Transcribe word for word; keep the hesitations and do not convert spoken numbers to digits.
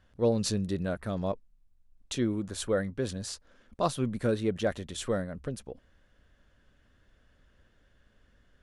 Rowlandson did not come up to the swearing business, possibly because he objected to swearing on principle.